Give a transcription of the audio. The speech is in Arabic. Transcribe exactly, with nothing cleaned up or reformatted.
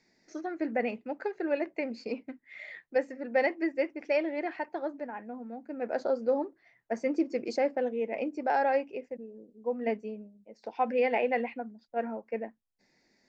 خصوصًا في البنات، ممكن في الولاد تمشي بس في البنات بالذات بتلاقي الغيرة حتى غصبٍ عنهم، ممكن ما يبقاش قصدهم، بس أنتِ بتبقي شايفة الغيرة. أنتِ بقى رأيِك إيه في الجملة دي، إن الصحاب هي العيلة اللي إحنا بنختارها وكده؟